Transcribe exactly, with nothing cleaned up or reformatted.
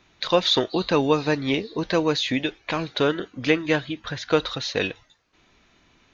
Les limitrophes sont Ottawa-Vanier, Ottawa-Sud, Carleton, Glengarry—Prescott—Russell.